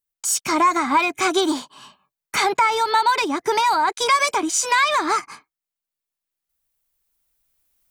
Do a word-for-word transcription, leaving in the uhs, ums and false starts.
力がある限り、艦隊を守る役目を諦めたりしないわ。